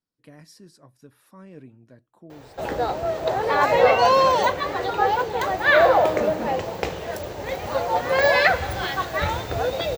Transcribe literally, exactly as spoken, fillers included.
gases of the firing that caused the